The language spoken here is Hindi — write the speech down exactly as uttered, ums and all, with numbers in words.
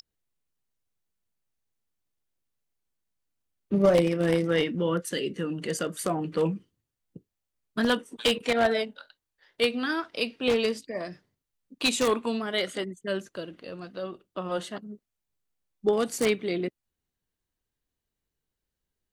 वही वही वही, बहुत सही थे उनके सब सॉन्ग तो। मतलब एक के बाद एक। एक ना, एक प्लेलिस्ट है किशोर कुमार एसेंशियल्स करके, मतलब अ, शायद बहुत सही प्लेलिस्ट।